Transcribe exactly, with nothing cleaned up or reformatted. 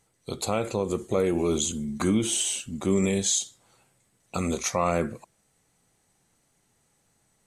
The title of the play was Goose, Goonis, and the Tribe.